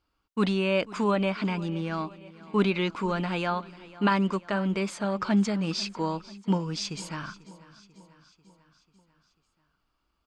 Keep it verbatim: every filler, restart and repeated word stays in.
우리의 구원의 하나님이여 우리를 구원하여 만국 가운데서 건져내시고 모으시사